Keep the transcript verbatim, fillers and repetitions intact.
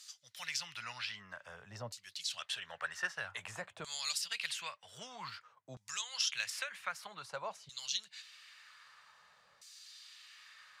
On prend l'exemple de l'angine. Euh, les antibiotiques sont absolument pas nécessaires. Exactement. Alors c'est vrai qu'elle soit rouge ou blanche, la seule façon de savoir si une angine